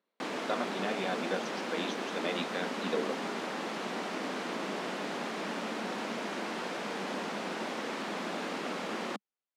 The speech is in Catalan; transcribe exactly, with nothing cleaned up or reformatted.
La maquinària a diversos països d'Amèrica i d'Europa.